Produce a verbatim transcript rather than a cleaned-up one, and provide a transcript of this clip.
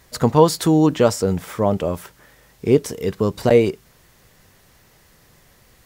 This compose tool just in front of it, it will play